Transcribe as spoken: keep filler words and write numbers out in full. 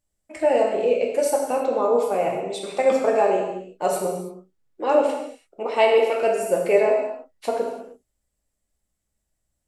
فكرة يعني ايه، القصة بتاعته معروفة يعني مش محتاجة اتفرج عليه اصلا. معروف. محامي فقد الذاكرة. فقد